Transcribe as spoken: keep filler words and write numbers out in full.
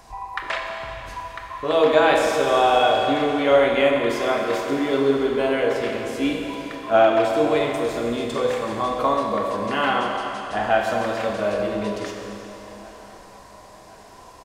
Hello guys, so uh, here we are again. We set up the studio a little bit better, as you can see. Uh, we're still waiting for some new toys from Hong Kong, but for now I have some of the stuff that I didn't get to